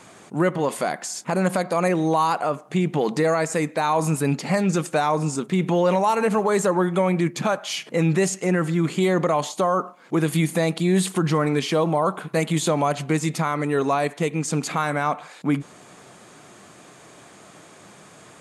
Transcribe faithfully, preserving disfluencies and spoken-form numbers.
Ripple effects had an effect on a lot of people, dare I say thousands and tens of thousands of people in a lot of different ways that we're going to touch in this interview here, but I'll start with a few thank yous for joining the show. Mark, thank you so much. Busy time in your life, taking some time out. We